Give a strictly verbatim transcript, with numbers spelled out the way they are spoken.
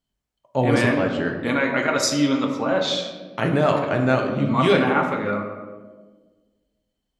And Always a man, pleasure. and I, I got to see you in the flesh I know, like I know. a You month you and a half ago.